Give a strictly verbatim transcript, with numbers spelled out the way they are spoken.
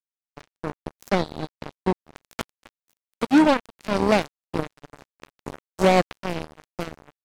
you want to let